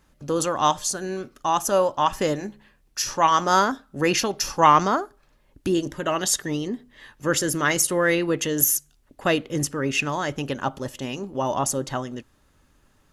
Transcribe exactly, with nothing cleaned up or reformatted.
Those are often also often trauma, racial trauma being put on a screen versus my story, which is quite inspirational, I think, and uplifting while also telling the